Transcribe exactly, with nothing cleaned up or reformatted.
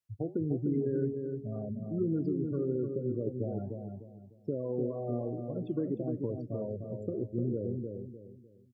hoping to hear, um, even as we've heard, things like that. So, uh, why don't you break it down for us, Paul? I'll start with Windows.